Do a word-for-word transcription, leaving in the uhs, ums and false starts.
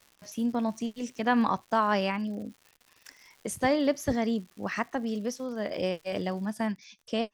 لابسين بناطيل كده مقطعة يعني و... ستايل اللبس غريب. وحتى بيلبسوا زي- آه، لو مثلا كاب